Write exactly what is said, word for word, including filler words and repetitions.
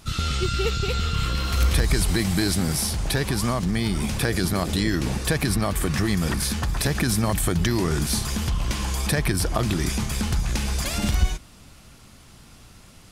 Tech is big business. Tech is not me. Tech is not you. Tech is not for dreamers. Tech is not for doers. Tech is ugly.